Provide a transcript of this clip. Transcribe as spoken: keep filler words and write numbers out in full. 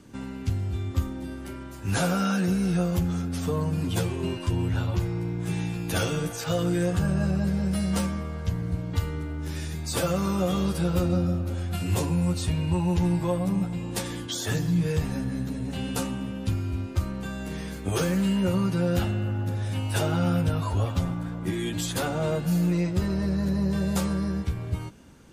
哪里有风有古老的草原，骄傲的目睛目光深远，温柔的他那话语缠绵，